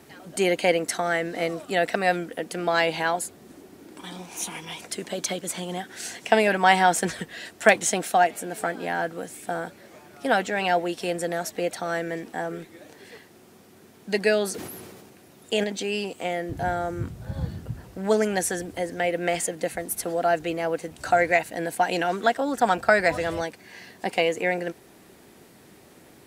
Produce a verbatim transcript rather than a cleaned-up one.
dedicating time and, you know, coming over to my house. Oh, sorry, my toupee tape is hanging out. Coming over to my house and practicing fights in the front yard with, uh, you know, during our weekends and our spare time. And um, the girls' energy and um, willingness has, has made a massive difference to what I've been able to choreograph in the fight. You know, I'm, like all the time I'm choreographing, I'm like, okay, is Erin going to